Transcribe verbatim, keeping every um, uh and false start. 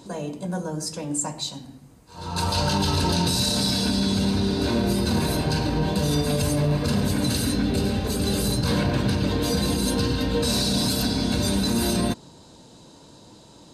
played in the low string section.